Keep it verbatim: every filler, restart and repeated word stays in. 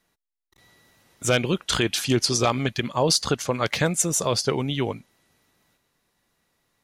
Sein Rücktritt fiel zusammen mit dem Austritt von Arkansas aus der Union.